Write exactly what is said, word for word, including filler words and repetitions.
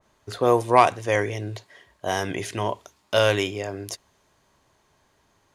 twelve right at the very end, um, if not early. Um,